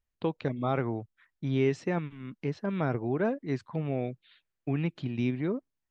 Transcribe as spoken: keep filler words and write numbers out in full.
toque amargo y ese, am- esa amargura es como un equilibrio